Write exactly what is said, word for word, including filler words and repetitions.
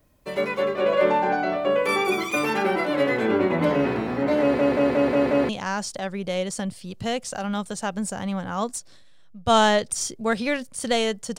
Asked every day to send feet pics. I don't know if this happens to anyone else, but we're here today to